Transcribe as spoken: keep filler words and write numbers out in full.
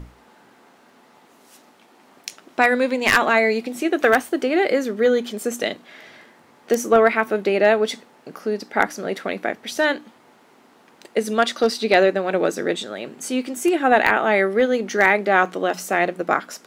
By removing the outlier, you can see that the rest of the data is really consistent. This lower half of data, which includes approximately twenty-five percent, is much closer together than what it was originally. So you can see how that outlier really dragged out the left side of the box